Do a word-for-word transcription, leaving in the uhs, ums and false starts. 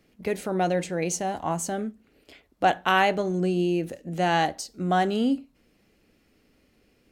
Good for Mother Teresa. Awesome. But I believe that money